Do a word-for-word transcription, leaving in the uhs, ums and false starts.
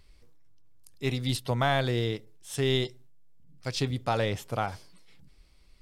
eri visto male se facevi palestra.